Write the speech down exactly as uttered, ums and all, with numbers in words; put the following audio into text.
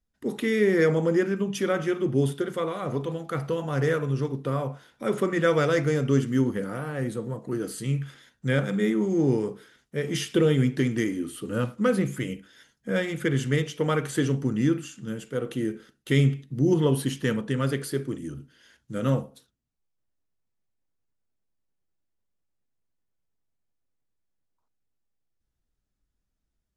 Porque é uma maneira de não tirar dinheiro do bolso. Então ele fala, ah, vou tomar um cartão amarelo no jogo tal. Aí o familiar vai lá e ganha dois mil reais, alguma coisa assim, né? É meio é, estranho entender isso, né? Mas enfim, é, infelizmente, tomara que sejam punidos, né? Espero que quem burla o sistema tem mais é que ser punido, não é não?